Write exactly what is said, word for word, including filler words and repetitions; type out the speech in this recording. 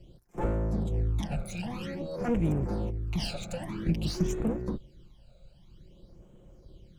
Erzählungen von Wien. Geschichte und Geschichten